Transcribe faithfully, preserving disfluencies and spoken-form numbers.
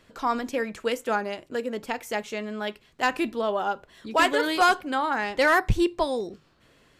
commentary twist on it, like in the text section, and like that could blow up. You Why the fuck not? There are people.